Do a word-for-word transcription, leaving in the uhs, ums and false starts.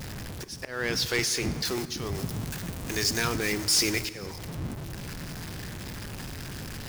This area is facing Tung Chung and is now named Scenic Hill.